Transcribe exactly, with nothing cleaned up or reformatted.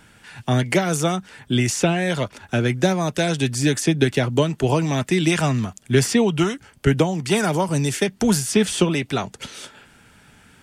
en gazant les serres avec davantage de dioxyde de carbone pour augmenter les rendements. Le C O deux peut donc bien avoir un effet positif sur les plantes.